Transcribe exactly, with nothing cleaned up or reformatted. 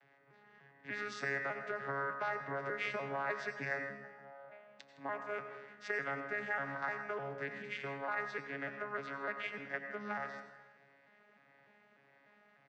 Jesus saith unto her, Thy brother shall rise again. Martha saith unto him, I know that he shall rise again in the resurrection at the last